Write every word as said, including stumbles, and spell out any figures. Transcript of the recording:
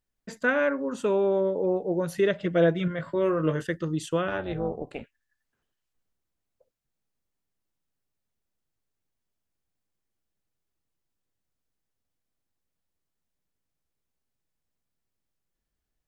Star Wars o, o- o consideras que para ti es mejor los efectos visuales o, o qué?